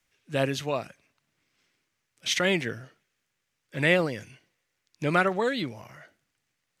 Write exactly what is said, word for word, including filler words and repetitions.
that is what? A stranger, an alien, no matter where you are.